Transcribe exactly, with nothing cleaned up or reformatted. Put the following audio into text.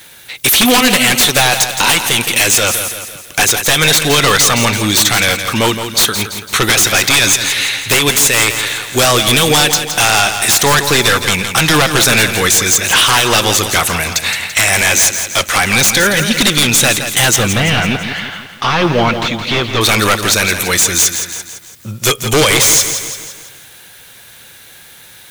If you wanted to answer that, I think as a as a feminist would, or someone who's trying to promote certain progressive ideas, they would say, well, you know what, uh, historically there have been underrepresented voices at high levels of government, and as a prime minister, and he could have even said, as a man, I want to give those underrepresented voices the, the voice